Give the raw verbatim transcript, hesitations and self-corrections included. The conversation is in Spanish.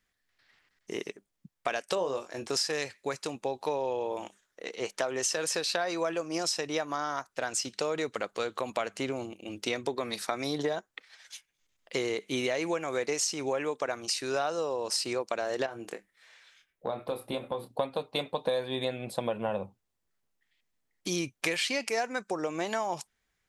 eh, para todo. Entonces cuesta un poco eh, establecerse allá. Igual lo mío sería más transitorio para poder compartir un, un tiempo con mi familia. Eh, y de ahí, bueno, veré si vuelvo para mi ciudad o sigo para adelante. ¿Cuántos tiempos, cuánto tiempo te ves viviendo en San Bernardo? Y querría quedarme por lo menos